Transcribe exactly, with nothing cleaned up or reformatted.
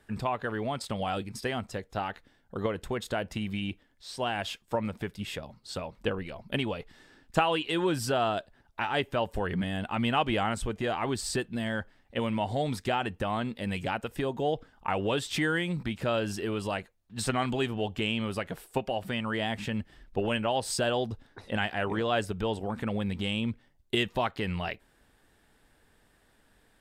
and talk every once in a while, you can stay on TikTok or go to twitch.tv slash from the fifty show. So there we go. Anyway, Tolly, it was, uh, I, I felt for you, man. I mean, I'll be honest with you. I was sitting there, and when Mahomes got it done and they got the field goal, I was cheering because it was like just an unbelievable game. It was like a football fan reaction. But when it all settled and I, I realized the Bills weren't going to win the game, it fucking like